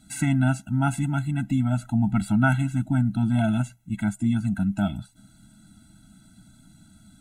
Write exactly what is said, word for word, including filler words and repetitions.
escenas más imaginativas como personajes de cuentos de hadas y castillos encantados.